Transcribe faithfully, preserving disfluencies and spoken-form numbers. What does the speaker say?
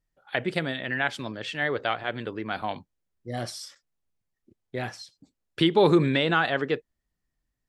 I became an international missionary without having to leave my home. Yes. Yes. People who may not ever get